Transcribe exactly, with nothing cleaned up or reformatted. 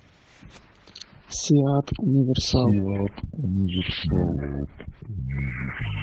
Seat универсал. Seat универсал.